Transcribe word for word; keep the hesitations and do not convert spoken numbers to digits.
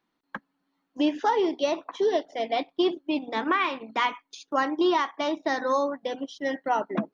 Before you get too excited, keep in mind that only applies a row dimensional problem.